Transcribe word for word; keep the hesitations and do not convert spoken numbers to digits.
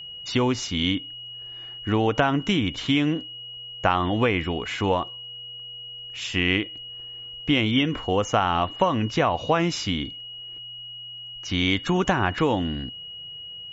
休息，汝当谛听，当为汝说。十，便因菩萨奉教欢喜，及诸大众